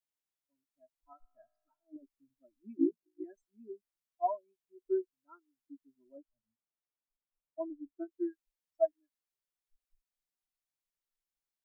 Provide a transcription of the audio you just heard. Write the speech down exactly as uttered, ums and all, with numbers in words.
podcast, to highlight things like you, yes, you, all innkeepers and non-innkeepers alike on this adventure segment.